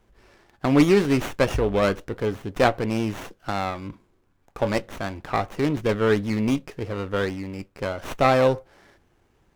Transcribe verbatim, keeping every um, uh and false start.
And we use these special words because the Japanese um, comics and cartoons, they're very unique. They have a very unique uh, style.